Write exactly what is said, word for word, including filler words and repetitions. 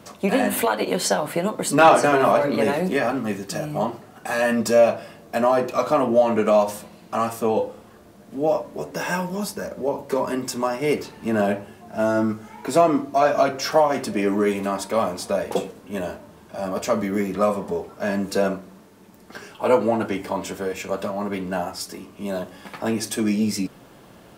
You didn't and flood it yourself. You're not responsible. No, no, no. I didn't leave, you know? Yeah, I didn't leave the tap mm. on, and uh, and I I kind of wandered off, and I thought, what what the hell was that? What got into my head? You know, because um, I'm I I try to be a really nice guy on stage. You know, um, I try to be really lovable, and um, I don't want to be controversial. I don't want to be nasty. You know, I think it's too easy.